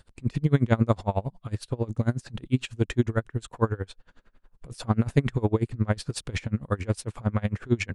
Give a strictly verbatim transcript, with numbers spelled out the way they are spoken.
Continuing down the hall, I stole a glance into each of the two directors' quarters, but saw nothing to awaken my suspicion or justify my intrusion.